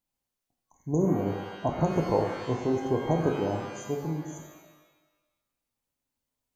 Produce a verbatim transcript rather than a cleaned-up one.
Namely, a pentacle refers to a pentagram circumscribing